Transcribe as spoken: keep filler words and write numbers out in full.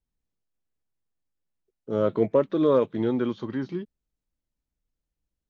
Ah, comparto la opinión del oso grizzly.